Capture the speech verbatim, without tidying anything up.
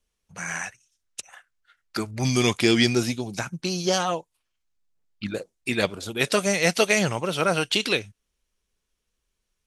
Marica, todo el mundo nos quedó viendo así como, ¿están pillado? Y la, y la profesora, ¿esto qué, esto qué es? No, profesora, eso es chicle.